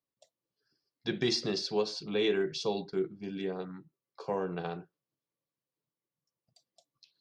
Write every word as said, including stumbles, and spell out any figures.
The business was later sold to William Carnan.